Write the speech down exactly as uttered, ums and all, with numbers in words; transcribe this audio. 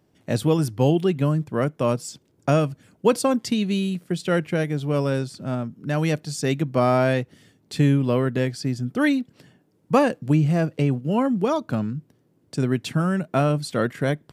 as well as boldly going through our thoughts of what's on T V for Star Trek, as well as um, now we have to say goodbye to Lower Decks Season three, but we have a warm welcome to the return of Star Trek